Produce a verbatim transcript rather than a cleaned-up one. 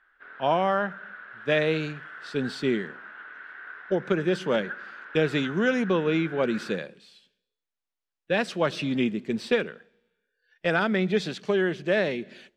Are they sincere? Or put it this way, does he really believe what he says? That's what you need to consider. And I mean, just as clear as day,